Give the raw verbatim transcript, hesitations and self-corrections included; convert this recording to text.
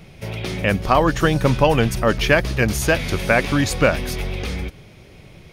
And powertrain components are checked and set to factory specs.